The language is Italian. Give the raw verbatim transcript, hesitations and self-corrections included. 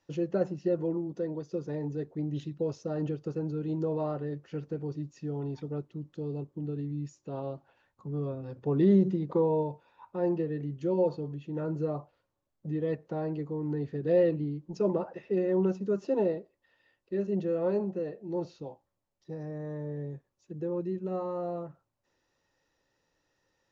società si sia evoluta in questo senso e quindi ci possa in certo senso rinnovare certe posizioni, soprattutto dal punto di vista come, politico, anche religioso, vicinanza diretta anche con i fedeli. Insomma, è una situazione che io sinceramente non so. Se, se devo dirla